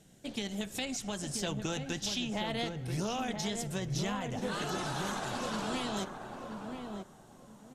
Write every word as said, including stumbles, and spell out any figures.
Her face wasn't so good, but she had a gorgeous vagina. Really.